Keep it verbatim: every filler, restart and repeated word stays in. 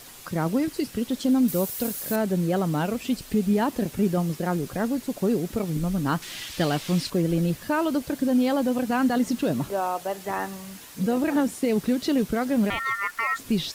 U Kragujevcu ispričat će nam doktorka Danijela Marošić, pedijatar pri Domu zdravlja u Kragujevcu, koju upravo imamo na telefonskoj liniji. Halo, doktorka Danijela, dobar dan, da li se čujemo? Dobar dan. Dobro nam se uključili u program.